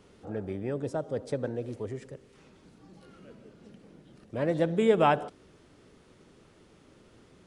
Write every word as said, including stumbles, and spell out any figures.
अपने बीवियों के साथ तो अच्छे बनने की कोशिश करें। मैंने जब भी ये बात